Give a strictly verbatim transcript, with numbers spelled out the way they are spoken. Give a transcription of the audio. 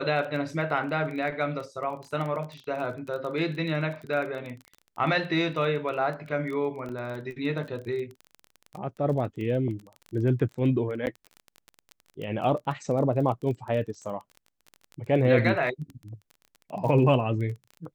دهب دي انا سمعت عن دهب ان هي جامده الصراحه، بس انا ما روحتش دهب. انت طب ايه الدنيا هناك في دهب يعني؟ عملت ايه طيب؟ ولا قعدت كام يوم؟ ولا دنيتك كانت ايه؟ قعدت اربع ايام، نزلت في فندق هناك. يعني أر... احسن اربع ايام قعدتهم في حياتي الصراحه. مكان يا هادي. جدع. اه والله العظيم.